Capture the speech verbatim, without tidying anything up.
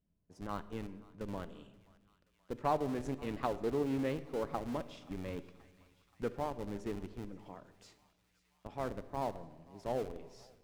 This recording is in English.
is not in the money. The problem isn't in how little you make or how much you make. The problem is in the human heart. The heart of the problem is always